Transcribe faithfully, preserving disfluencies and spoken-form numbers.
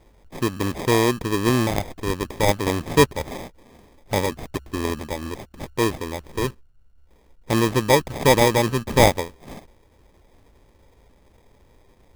He had been sold to the ringmaster of a travelling circus, I had stipulated on this disposal of her, and was about to set out on her travels.